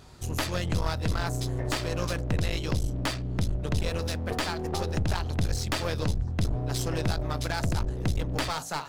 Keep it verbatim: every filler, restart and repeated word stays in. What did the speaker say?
Es un sueño, además, espero verte en ellos. No quiero despertar después de estar los tres si puedo. La soledad me abraza, el tiempo pasa,